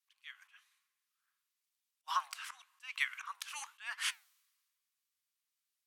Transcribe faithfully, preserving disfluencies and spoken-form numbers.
Gud. Och han trodde Gud. Han trodde